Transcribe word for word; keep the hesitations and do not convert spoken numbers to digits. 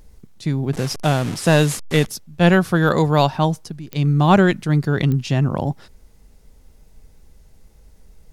to with this um, says it's better for your overall health to be a moderate drinker in general.